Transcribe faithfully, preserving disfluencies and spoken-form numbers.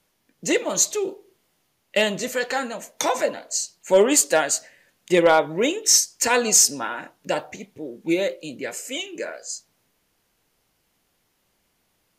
demons too, and different kind of covenants. For instance, there are rings, talisman that people wear in their fingers.